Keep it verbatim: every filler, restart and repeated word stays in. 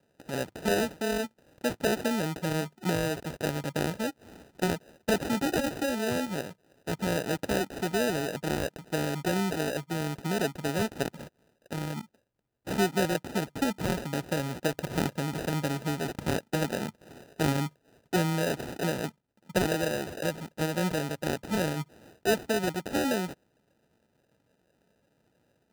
the person, the person mental nerve establishment, the the consideration learner, the quite severely the the danger of being committed to the races. Um, there are two possible things that could happen to somebody who is quite urban. Um, when the uh, if they were determined